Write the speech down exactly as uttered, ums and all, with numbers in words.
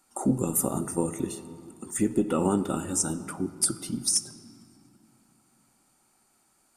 Kuba verantwortlich, und wir bedauern daher seinen Tod zutiefst.